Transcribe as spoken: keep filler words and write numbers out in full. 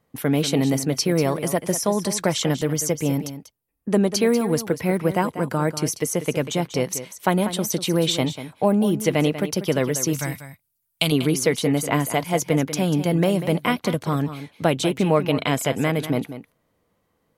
Information in this material is at the sole discretion of the recipient. The material was prepared without regard to specific objectives, financial situation, or needs of any particular receiver. Any research in this asset has been obtained and may have been acted upon by J P Morgan Asset Management